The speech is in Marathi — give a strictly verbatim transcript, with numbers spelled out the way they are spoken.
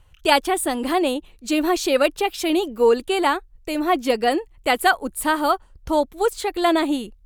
त्याच्या संघाने जेव्हा शेवटच्या क्षणी गोल केला तेव्हा जगन त्याचा उत्साह थोपवूच शकला नाही.